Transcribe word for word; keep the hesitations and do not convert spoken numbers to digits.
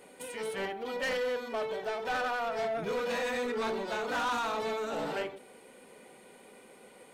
Sucez nous des matons d'Ardave, nous des matons d'Ardave.